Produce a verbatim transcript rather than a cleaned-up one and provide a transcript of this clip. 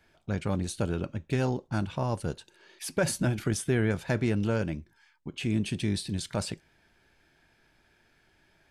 Later on, he studied at McGill and Harvard. He's best known for his theory of Hebbian learning, which he introduced in his classic